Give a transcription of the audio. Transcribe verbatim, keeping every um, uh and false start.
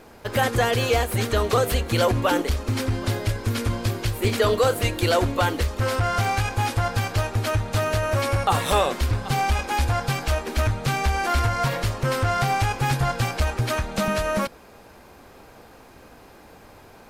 Katalia sitongozi kila upande, sitongozi kila upande. Aha.